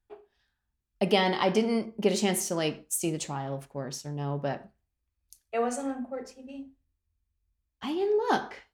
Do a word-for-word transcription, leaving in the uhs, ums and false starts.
Again, I didn't get a chance to like see the trial, of course, or no, but it wasn't on court T V. I didn't look.